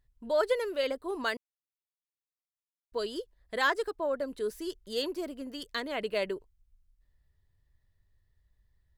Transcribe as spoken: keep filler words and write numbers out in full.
భోజనం వేళకు మంటలు పోయి రాజకపోవటం చూసి ఏం జరిగింది అని అడిగాడు.